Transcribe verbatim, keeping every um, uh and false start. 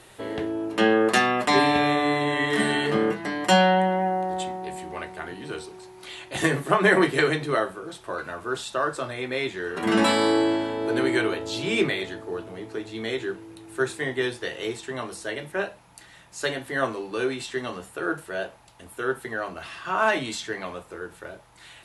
if you want to kind of use those licks. And then from there we go into our verse part, and our verse starts on A major, but then we go to a G major chord, and we play G major. First finger goes to the A string on the second fret, second finger on the low E string on the third fret, and third finger on the high E string on the third fret.